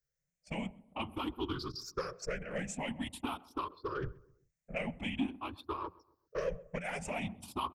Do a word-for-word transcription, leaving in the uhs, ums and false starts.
So I'm thankful there's a stop sign there, right? So I reached that stop sign, and I obeyed it. I stopped. Uh, but as I stopped